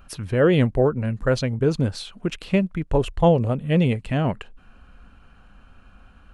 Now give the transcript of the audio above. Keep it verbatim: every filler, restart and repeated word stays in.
It's very important and pressing business, which can't be postponed on any account.